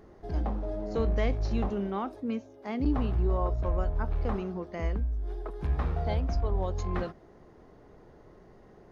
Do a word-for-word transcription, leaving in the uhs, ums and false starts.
so that you do not miss any video of our upcoming hotel. Thanks for watching the